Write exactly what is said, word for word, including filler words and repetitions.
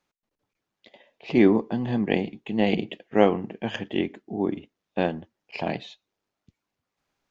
Lliw yng Nghymru gwneud rownd ychydig wy yn llais.